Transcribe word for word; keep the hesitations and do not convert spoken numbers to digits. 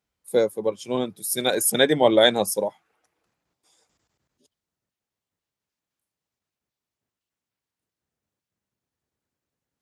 في في برشلونة. انتوا السنة السنة دي مولعينها الصراحة.